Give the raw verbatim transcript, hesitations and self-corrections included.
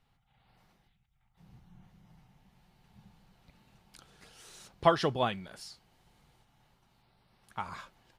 Partial blindness. Ah,